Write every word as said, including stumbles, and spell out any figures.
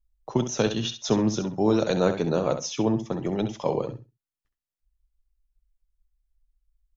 kurzzeitig zum Symbol einer Generation von jungen Frauen.